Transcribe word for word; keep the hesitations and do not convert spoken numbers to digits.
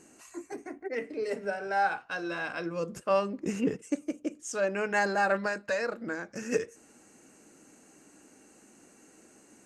Le da la, a la- al botón y suena una alarma eterna.